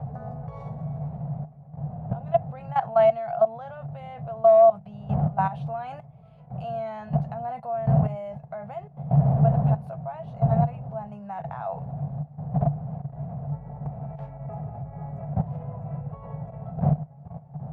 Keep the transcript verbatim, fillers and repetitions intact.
I'm going to bring that liner a little bit below the lash line, and I'm going to go in with Urban with a pencil brush, and I'm going to be blending that out.